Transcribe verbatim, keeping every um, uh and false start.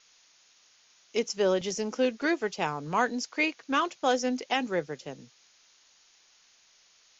Its villages include Groovertown, Martins Creek, Mount Pleasant, and Riverton.